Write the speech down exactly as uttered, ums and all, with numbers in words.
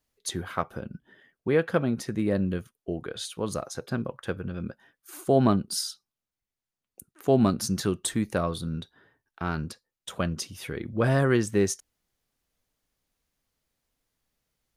to happen. We are coming to the end of August. What was that? September, October, November. Four months. Four months until two thousand twenty-three. Where is this